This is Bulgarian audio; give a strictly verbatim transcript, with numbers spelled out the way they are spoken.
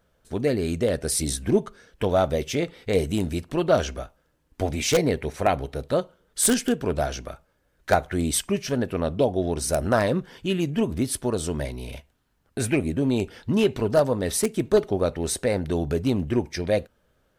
Споделя идеята си с друг, това вече е един вид продажба. Повишението в работата също е продажба, както и изключването на договор за наем или друг вид споразумение. С други думи, ние продаваме всеки път, когато успеем да убедим друг човек